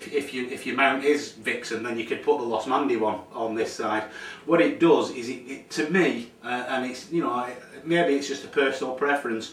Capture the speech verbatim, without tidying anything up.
if you if your mount is Vixen, then you could put the Lost Mandy one on this side. What it does is, it, it to me, uh, and it's, you know, maybe it's just a personal preference,